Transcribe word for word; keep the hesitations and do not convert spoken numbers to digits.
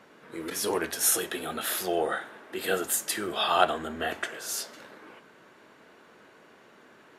We resorted to sleeping on the floor because it's too hot on the mattress.